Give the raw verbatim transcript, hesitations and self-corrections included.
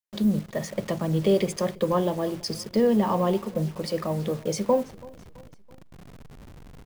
kinnitas, et ta kandideeris Tartu vallavalitsusse tööle avaliku konkursi kaudu ja see konkurss